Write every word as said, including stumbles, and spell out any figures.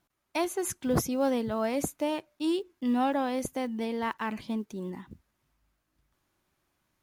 Es exclusivo del oeste y noroeste de la Argentina.